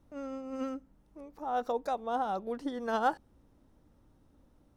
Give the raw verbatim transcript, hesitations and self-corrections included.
อืมพาเขากลับมาหากูทีนะ